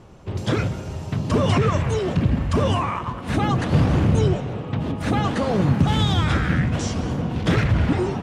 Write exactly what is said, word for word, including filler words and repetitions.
Falcon! Falcon!